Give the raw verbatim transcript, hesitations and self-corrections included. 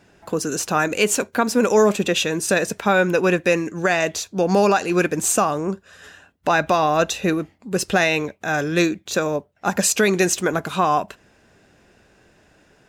at this time. It comes from an oral tradition, so it's a poem that would have been read, well, more likely would have been sung by a bard who was playing a lute or like a stringed instrument like a harp.